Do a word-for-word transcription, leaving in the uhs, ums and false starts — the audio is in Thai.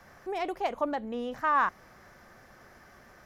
มี educate คนแบบนี้ค่ะ